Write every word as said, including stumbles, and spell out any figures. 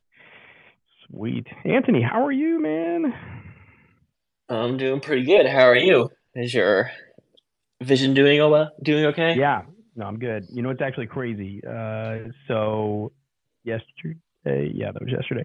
Sweet. Anthony, how are you, man? I'm doing pretty good. How are you? Is your vision doing well? Doing okay? Yeah. No, I'm good. You know, it's actually crazy. Uh, so yesterday, yeah, that was yesterday.